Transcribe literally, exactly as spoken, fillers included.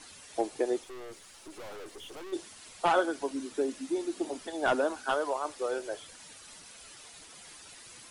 ممکنه که ظاهر بشه، ولی فرقش با ویروس‌های دیگه اینه که ممکنه این علائم همه با هم ظاهر نشه.